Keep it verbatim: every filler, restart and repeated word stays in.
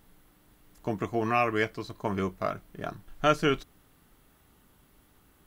kompressionen arbetar, och så kommer vi upp här igen. Här ser det ut